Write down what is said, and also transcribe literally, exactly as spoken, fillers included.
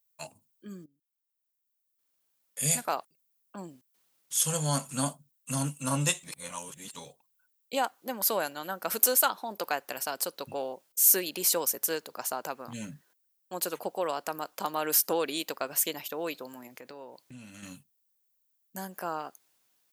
うん。なんえ、か、うん。それはな、なん、なんでって狙う人。いや、でもそうやんな。なんか普通さ、本とかやったらさ、ちょっとこう、推理小説とかさ、多分、うん。もうちょっと心温ま、たまるストーリーとかが好きな人多いと思うんやけど、うんうん。なんか、